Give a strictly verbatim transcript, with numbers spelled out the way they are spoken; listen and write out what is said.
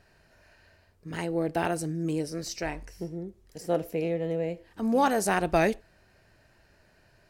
My word, that is amazing strength. Mm-hmm. It's not a failure in any way. And what is that about?